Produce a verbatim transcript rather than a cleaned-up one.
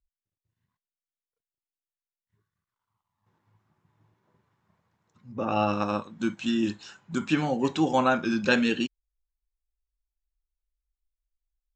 Bah, depuis, depuis mon retour en Am- d'Amérique,